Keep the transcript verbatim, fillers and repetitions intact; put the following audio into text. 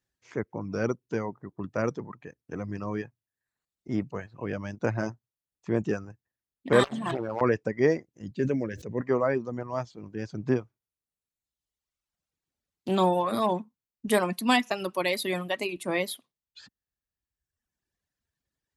que esconderte o que ocultarte porque él es mi novia. Y pues, obviamente, ajá, ¿sí me entiendes? Pero Ajá. me molesta que, ¿y qué te molesta? Porque yo lo haga y tú también lo haces, no tiene sentido. No, no, yo no me estoy molestando por eso, yo nunca te he dicho eso.